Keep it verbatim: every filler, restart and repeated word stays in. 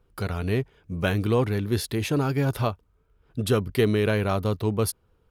کرانے Bangalore railway station آ گیا تھا، جب کہ میرا ارادہ تو بس